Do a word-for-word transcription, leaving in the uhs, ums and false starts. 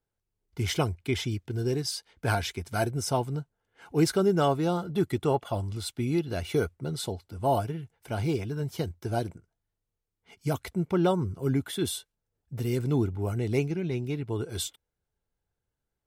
De slanke skipene deres behersket verdenshavene, og i Skandinavia dukket det opp handelsbyer der kjøpmenn solgte varer fra hele den kjente verden. Jakten på land og luksus drev nordboerne lenger og lenger både øst